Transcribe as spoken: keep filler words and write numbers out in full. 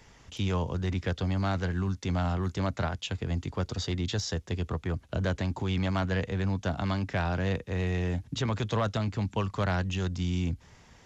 che io ho dedicato a mia madre, l'ultima, l'ultima traccia, che è ventiquattro sei diciassette, che è proprio la data in cui mia madre è venuta a mancare. E diciamo che ho trovato anche un po' il coraggio di